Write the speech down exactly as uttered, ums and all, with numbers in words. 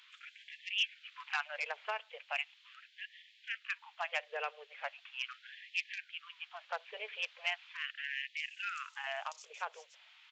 si potranno rilassarsi e fare sport, sempre accompagnati dalla musica di Kino. Infatti in ogni postazione fitness eh, verrà eh, applicato un